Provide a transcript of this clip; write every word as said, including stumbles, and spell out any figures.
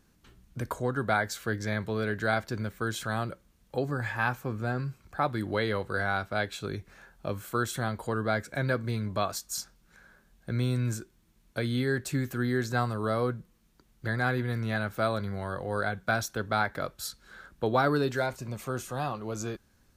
the quarterbacks, for example, that are drafted in the first round, over half of them, probably way over half actually, of first-round quarterbacks end up being busts. It means a year, two, three years down the road, they're not even in the N F L anymore, or at best they're backups. But why were they drafted in the first round? Was it